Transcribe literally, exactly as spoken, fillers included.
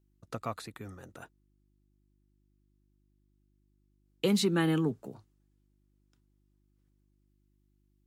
kaksikymmentä. Ensimmäinen luku.